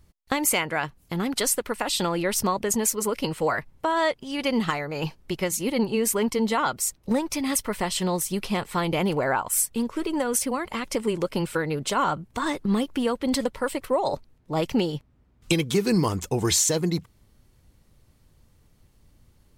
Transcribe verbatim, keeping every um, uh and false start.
I'm Sandra, and I'm just the professional your small business was looking for. But you didn't hire me because you didn't use LinkedIn Jobs. LinkedIn has professionals you can't find anywhere else, including those who aren't actively looking for a new job, but might be open to the perfect role, like me. In a given month, over seventy